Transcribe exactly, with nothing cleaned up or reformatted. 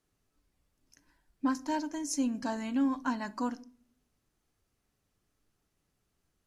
Más tarde se encadenó a la corte.